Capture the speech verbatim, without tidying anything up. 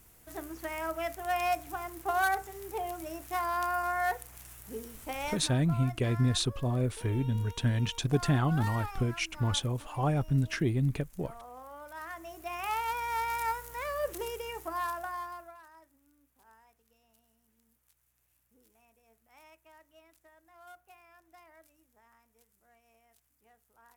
So saying, he gave me a supply of food and returned to the town, and I perched myself high up in the tree and kept watch.